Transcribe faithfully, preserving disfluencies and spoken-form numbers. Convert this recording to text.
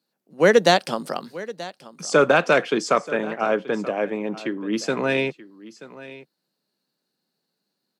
Where did that come from? Where did that come from? So that's actually something so that's I've actually been something diving into I've been recently. Diving into recently.